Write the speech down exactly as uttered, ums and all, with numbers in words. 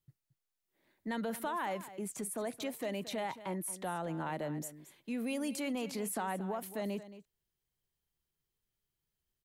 Number five is to select your furniture and styling items. You really do need to decide what furniture